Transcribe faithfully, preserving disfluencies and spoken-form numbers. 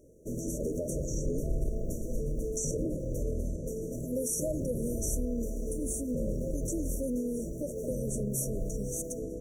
Le ciel devient sombre, tout fumant, et qu'il fait nuit, pourquoi je me suis triste.